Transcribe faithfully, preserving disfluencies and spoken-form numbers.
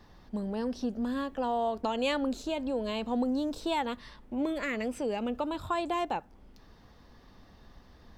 มึงไม่ต้องคิดมากหรอกตอนเนี้ยมึงเครียดอยู่ไงพอมึงยิ่งเครียดนะมึงอ่านหนังสือมันก็ไม่ค่อยได้แบบ